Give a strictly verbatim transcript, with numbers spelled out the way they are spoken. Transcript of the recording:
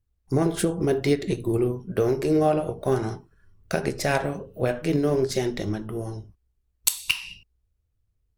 Mon cuk madit i Gulu dong gingolo Okono ka gicato wek ginong cente madwong.